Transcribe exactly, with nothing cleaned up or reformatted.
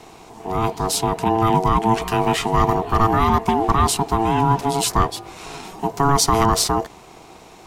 Então, se a criminalidade hoje está investigada no Paraná, ela tem braço também em outros estados. Então, essa relação